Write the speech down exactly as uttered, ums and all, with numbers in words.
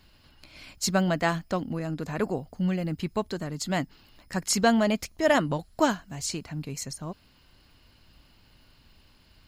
지방마다 떡 모양도 다르고 국물 내는 비법도 다르지만 각 지방만의 특별한 먹과 맛이 담겨 있어서